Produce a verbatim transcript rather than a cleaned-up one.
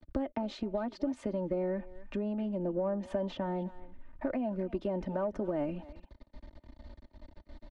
But as she watched him sitting there, dreaming in the warm sunshine, her anger began to melt away.